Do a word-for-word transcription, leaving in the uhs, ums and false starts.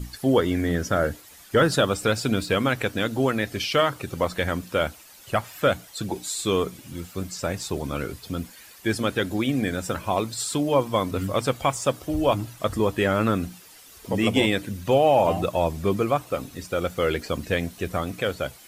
två in i så här. Jag är så jävla stressad nu så jag märker att när jag går ner till köket och bara ska hämta kaffe så, så du får inte säga sånar ut, men det är som att jag går in i nästan halvsovande. Mm. Alltså jag passar på mm. att låta hjärnan ligga i ett bad ja. av bubbelvatten istället för liksom tänka tankar och så här.